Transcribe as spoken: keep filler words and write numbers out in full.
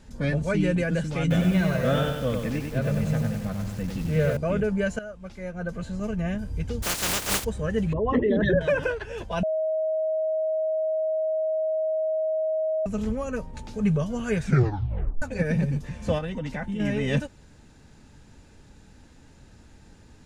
pokoknya jadi ada stagingnya lah ya. Betul. Jadi kita bisa menikmati staging. Iya. Kalau udah biasa pakai yang ada prosesornya, itu fokus aja di bawah deh. Terus semua ada kok di bawah ya. Suaranya kok di kaki gitu ya.